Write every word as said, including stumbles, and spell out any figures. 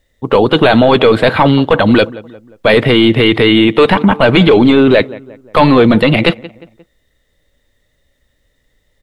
Vũ trụ tức là môi trường sẽ không có trọng lực. Vậy thì thì thì tôi thắc mắc là ví dụ như là con người mình chẳng hạn, cái